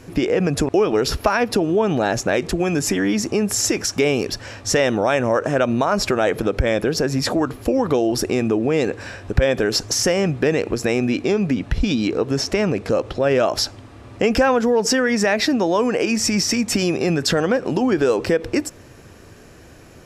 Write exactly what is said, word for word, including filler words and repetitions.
the Edmonton Oilers five to one last night to win the series in six games. Sam Reinhart had a monster night for the Panthers as he scored four goals in the win. The Panthers' Sam Bennett was named the M V P of the Stanley Cup playoffs. In College World Series action, the lone A C C team in the tournament, Louisville, kept its